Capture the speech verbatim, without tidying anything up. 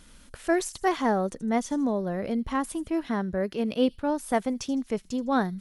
first beheld Metamolar in passing through Hamburg in April seventeen fifty-one.